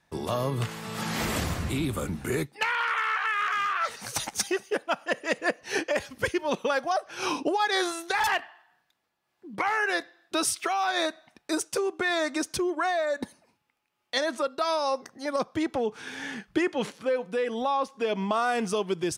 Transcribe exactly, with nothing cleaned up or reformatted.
Love, even big. People are like, what? What is that? Burn it, destroy it. It's too big. It's too red. And it's a dog. You know, people, people, they, they lost their minds over this.